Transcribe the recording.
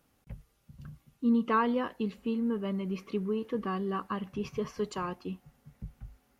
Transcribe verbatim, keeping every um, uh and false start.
In Italia il film venne distribuito dalla Artisti Associati.